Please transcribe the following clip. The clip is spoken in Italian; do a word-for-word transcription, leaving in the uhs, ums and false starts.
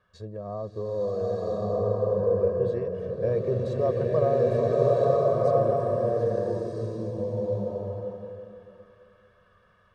Segnato e così, eh, che si doveva preparare il fatto